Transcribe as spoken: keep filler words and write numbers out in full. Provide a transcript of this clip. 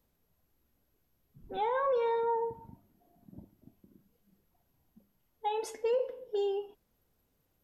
Meow meow. I'm sleepy.